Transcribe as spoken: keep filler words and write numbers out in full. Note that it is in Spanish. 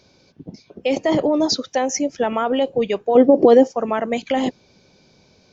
Esta es una sustancia inflamable cuyo polvo puede formar mezclas especiales.